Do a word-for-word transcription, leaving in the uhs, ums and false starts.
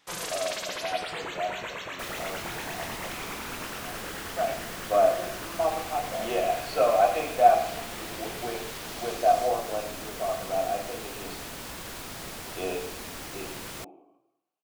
Right. But yeah, so I think that with with that more blend you were talking about, I think it just it it